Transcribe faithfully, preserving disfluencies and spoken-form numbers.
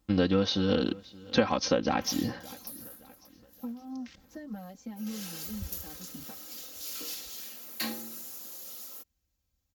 的就是最好吃的炸鸡。哦，在马来西亚因为有另一个炸鸡频道。